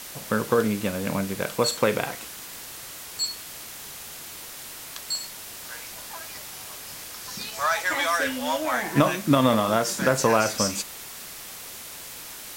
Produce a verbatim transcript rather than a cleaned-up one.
We're recording again. I didn't want to do that. Let's play back. All right, here we are at Walmart. No, no, no, no. That's that's the last one.